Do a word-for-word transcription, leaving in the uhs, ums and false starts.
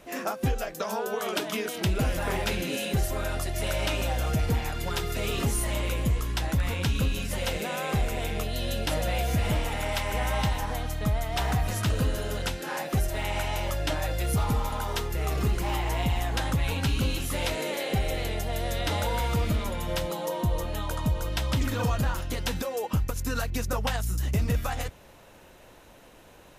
I feel like the whole world against me. Life ain't easy. This world today, I don't have one thing to say. Life ain't easy. Life ain't fair. Life is good, life is bad, life is all that we have. Life ain't easy. Oh no, no. You know I knock at the door, but still I get no answers. And if I had